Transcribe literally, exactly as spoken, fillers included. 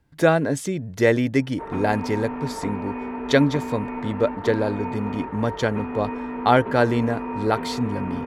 ꯇꯥꯟ ꯑꯁꯤ ꯗꯦꯜꯂꯤꯗꯒꯤ ꯂꯥꯟꯆꯦꯜꯂꯛꯄꯁꯤꯡꯕꯨ ꯆꯪꯖꯐꯝ ꯄꯤꯕ ꯖꯂꯥꯂꯨꯗꯗꯤꯟꯒꯤ ꯃꯆꯥꯅꯨꯄꯥ ꯑꯔꯀꯥꯂꯤꯅ ꯂꯥꯛꯁꯤꯟꯂꯝꯃꯤ꯫